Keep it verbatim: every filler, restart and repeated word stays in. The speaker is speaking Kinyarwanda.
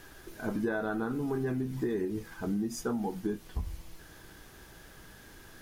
Abyarana n'umunyamideli Hamisa Mobetto.